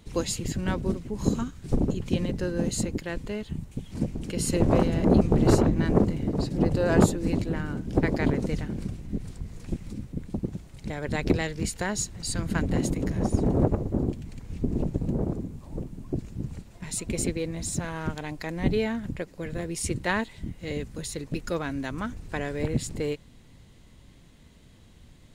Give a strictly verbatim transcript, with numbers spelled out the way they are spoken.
pues hizo una burbuja y tiene todo ese cráter que se ve impresionante, sobre todo al subir la, la carretera. La verdad que las vistas son fantásticas. Así que si vienes a Gran Canaria, recuerda visitar eh, pues el Pico Bandama para ver este